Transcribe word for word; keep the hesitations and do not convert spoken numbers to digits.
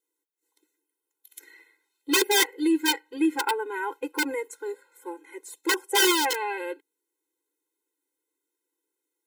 Lieve, lieve, lieve allemaal, ik kom net terug van het sporten.